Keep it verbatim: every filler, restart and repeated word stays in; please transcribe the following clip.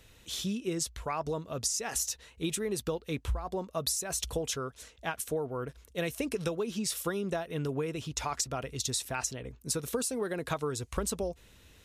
He is problem obsessed. Adrian has built a problem obsessed culture at Forward. And I think the way he's framed that and the way that he talks about it is just fascinating. And so the first thing we're going to cover is a principle.